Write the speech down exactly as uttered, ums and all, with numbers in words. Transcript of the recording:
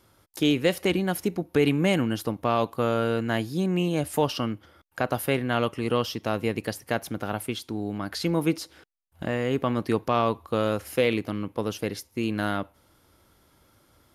Και η δεύτερη είναι αυτή που περιμένουν στον ΠΑΟΚ να γίνει εφόσον καταφέρει να ολοκληρώσει τα διαδικαστικά της μεταγραφής του Μαξίμοβιτς. Ε, είπαμε ότι ο ΠΑΟΚ θέλει τον ποδοσφαιριστή να